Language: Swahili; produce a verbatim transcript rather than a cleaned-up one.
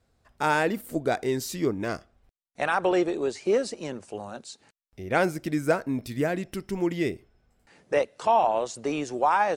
alifuga ensi yonna. And I believe it was his influence era nzikiriza nti lyali ttutumu lye that caused these wise